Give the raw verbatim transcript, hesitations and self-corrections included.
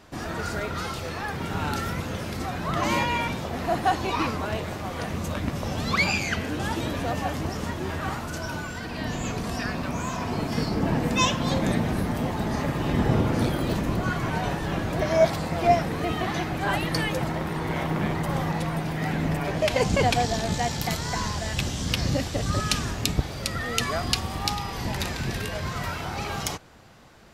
It's a great picture. He might.